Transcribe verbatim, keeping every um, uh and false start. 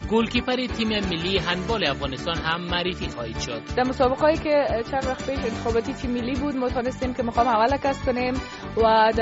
گلکیپر تیم ملی هندبال افغانستان هم معرفی خواهید شد. در مسابقه‌ای که چند وقت پیش انتخاباتی تیم ملی بود ما تونستیم که مقام اول کسب کنیم و